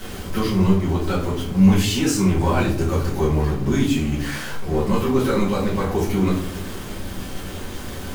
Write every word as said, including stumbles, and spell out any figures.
Тоже многие вот так вот, мы все сомневались, да как такое может быть. И, вот. Но с другой стороны, платные парковки у нас